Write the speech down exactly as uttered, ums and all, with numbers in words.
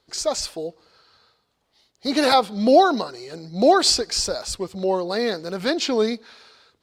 successful, he could have more money and more success with more land. And eventually,